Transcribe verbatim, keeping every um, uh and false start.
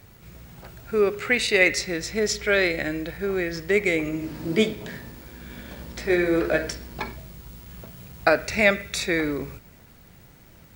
who appreciates his history and who is digging deep to at- attempt to